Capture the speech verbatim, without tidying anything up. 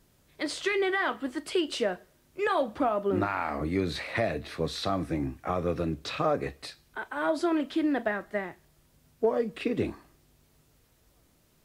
and straighten it out with the teacher. No problem. Now, use head for something other than target. I, I was only kidding about that. Why kidding?